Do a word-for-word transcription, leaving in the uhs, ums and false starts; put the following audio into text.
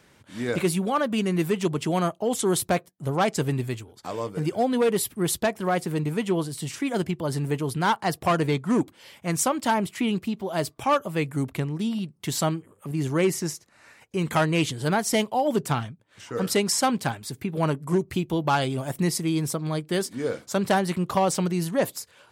Yeah. Because you want to be an individual, but you want to also respect the rights of individuals. I love it. And the only way to respect the rights of individuals is to treat other people as individuals, not as part of a group. And sometimes treating people as part of a group can lead to some of these racist incarnations. I'm not saying all the time. Sure. I'm saying sometimes. If people want to group people by, you know, ethnicity and something like this, yeah. sometimes it can cause some of these rifts.